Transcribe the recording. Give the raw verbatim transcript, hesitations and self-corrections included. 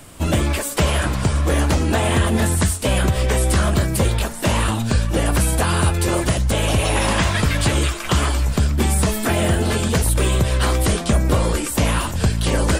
Make a stand where the madness is stand. It's time to take a vow, never stop till the day. Jake, I'll be so friendly and sweet. I'll take your bullies out, kill the